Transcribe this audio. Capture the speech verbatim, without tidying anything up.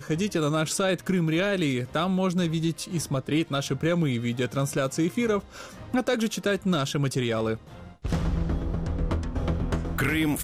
Ходите на наш сайт Крым Реалии, там можно видеть и смотреть наши прямые видеотрансляции эфиров, а также читать наши материалы. Крым